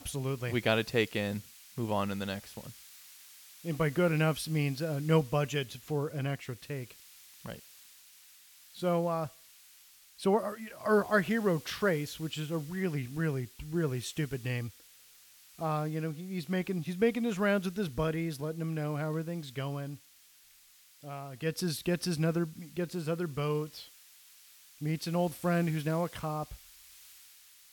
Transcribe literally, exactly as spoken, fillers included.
Absolutely. We got to take in, move on to the next one. And by good enough means uh, no budget for an extra take. Right. So, uh, so our, our our hero Trace, which is a really, really, really stupid name. Uh, you know, he's making he's making his rounds with his buddies, letting them know how everything's going. Uh, gets his gets his another gets his other boat. Meets an old friend who's now a cop.